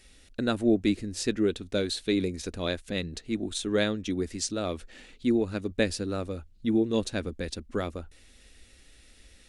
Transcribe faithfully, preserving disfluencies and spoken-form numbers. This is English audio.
Another will be considerate of those feelings that I offend. He will surround you with his love. You will have a better lover. You will not have a better brother.